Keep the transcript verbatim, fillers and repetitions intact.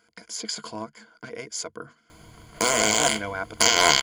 At six o'clock, I ate supper. I had no appetite.